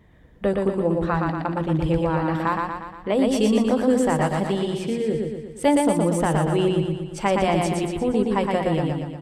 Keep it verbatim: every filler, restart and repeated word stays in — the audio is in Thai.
โดยคุณวงศ์พันธ์อมรินทร์เทวานะคะและอีกชิ้นหนึ่งก็คือสารคดีชื่อเส้นสมมุติสารวินชายแดนชีวิตผู้ลี้ภัยกะเหรี่ยง